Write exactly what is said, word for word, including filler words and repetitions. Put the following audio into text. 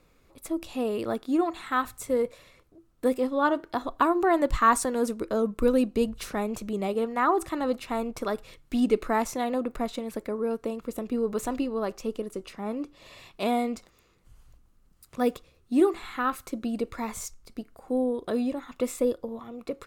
It's okay. Like, you don't have to, like, if a lot of, I remember in the past when it was a really big trend to be negative. Now it's kind of a trend to, like, be depressed. And I know depression is, like, a real thing for some people, but some people, like, take it as a trend. And, like, you don't have to be depressed to be cool, or you don't have to say, oh, I'm depressed